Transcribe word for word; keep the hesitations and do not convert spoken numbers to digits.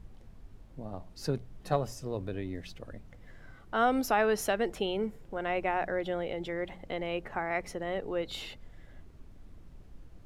Wow. So tell us a little bit of your story. Um, so I was seventeen when I got originally injured in a car accident, which